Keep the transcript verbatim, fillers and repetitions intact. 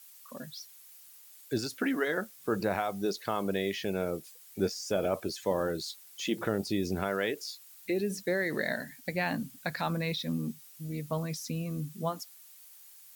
of course. Is this pretty rare for to have this combination of this setup as far as cheap currencies and high rates? It is very rare. Again, a combination we've only seen once